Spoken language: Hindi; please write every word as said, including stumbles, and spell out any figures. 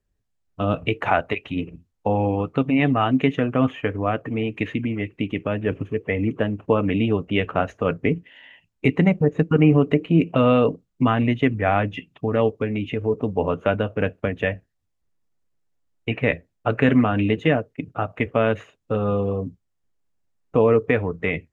अ, एक खाते की। और तो मैं ये मान के चल रहा हूँ शुरुआत में किसी भी व्यक्ति के पास जब उसे पहली तनख्वाह मिली होती है खास तौर पे, इतने पैसे तो नहीं होते कि अ, मान लीजिए ब्याज थोड़ा ऊपर नीचे हो तो बहुत ज्यादा फर्क पड़ जाए। ठीक है। अगर मान लीजिए आपके आपके पास सौ रुपये होते हैं,